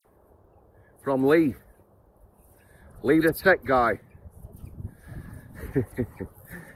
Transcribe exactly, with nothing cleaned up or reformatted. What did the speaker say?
from Lee. Lee the tech guy.